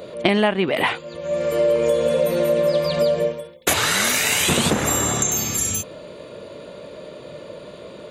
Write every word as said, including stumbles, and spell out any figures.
en la ribera.